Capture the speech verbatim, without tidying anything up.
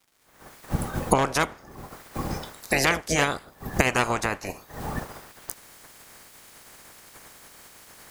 और जब रिजल्ट किया पैदा हो जाती।